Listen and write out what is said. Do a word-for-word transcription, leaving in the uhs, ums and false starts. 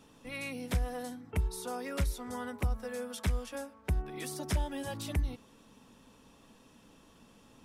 Leaving. Saw you with someone and thought that it was closure, but you still tell me that you need